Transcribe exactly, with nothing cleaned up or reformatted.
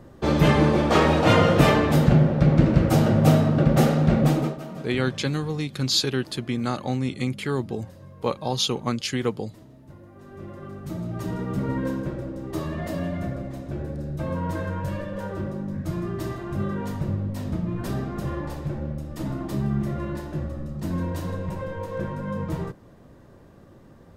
They are generally considered to be not only incurable, but also untreatable.